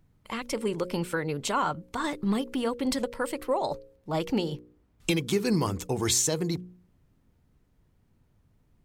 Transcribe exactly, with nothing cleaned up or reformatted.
actively looking for a new job, but might be open to the perfect role, like me. In a given month, over seventy